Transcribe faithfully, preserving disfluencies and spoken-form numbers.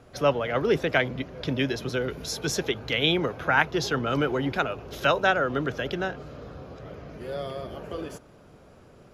Level, like I really think I can do, can do this. Was there a specific game or practice or moment where you kind of felt that or remember thinking that? Yeah, I probably